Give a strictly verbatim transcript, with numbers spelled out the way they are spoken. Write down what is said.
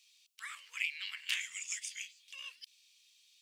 Bro, what ain't no one likes me?